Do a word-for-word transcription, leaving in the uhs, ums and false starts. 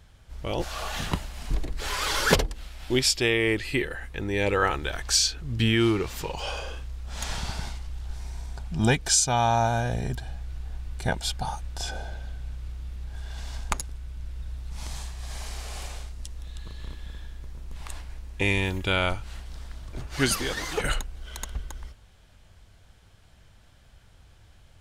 Well, we stayed here in the Adirondacks. Beautiful. Lakeside camp spot. And uh, here's the other view.